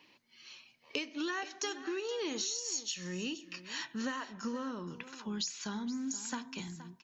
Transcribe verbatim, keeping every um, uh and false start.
It left a greenish streak that glowed for some second.